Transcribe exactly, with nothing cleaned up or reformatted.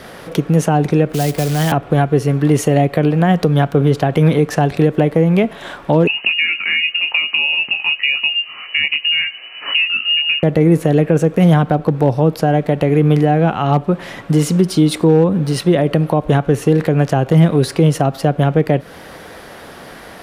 कितने साल के लिए अप्लाई करना है आपको यहाँ पे सिंपली सेलेक्ट कर लेना है। तो हम यहाँ पे भी स्टार्टिंग में एक साल के लिए अप्लाई करेंगे और कैटेगरी सेलेक्ट कर सकते हैं। यहाँ पे आपको बहुत सारा कैटेगरी मिल जाएगा। आप जिस भी चीज़ को जिस भी आइटम को आप यहाँ पे सेल करना चाहते हैं उसके हिसाब से आप यहाँ पे